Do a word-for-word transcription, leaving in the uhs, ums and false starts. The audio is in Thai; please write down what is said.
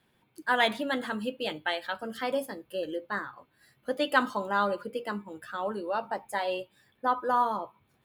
อะไรที่มันทำให้เปลี่ยนไปคะคนไข้ได้สังเกตหรือเปล่าพฤติกรรมของเราหรือพฤติกรรมของเขาหรือว่าปัจจัยรอบๆ